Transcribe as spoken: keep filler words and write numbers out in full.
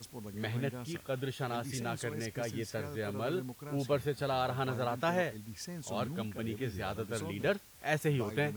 मेहनत की कद्र शनासी ना करने का ये तर्ज अमल ऊपर से चला आ रहा नजर आता है और कंपनी के ज्यादातर लीडर ऐसे ही होते हैं।